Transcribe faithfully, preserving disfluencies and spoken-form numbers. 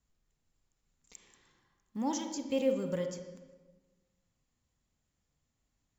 можете перевыбрать